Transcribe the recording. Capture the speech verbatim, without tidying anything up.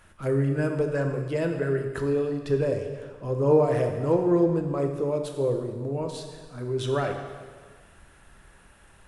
I remember them again very clearly today. Although I had no room in my thoughts for remorse, I was right.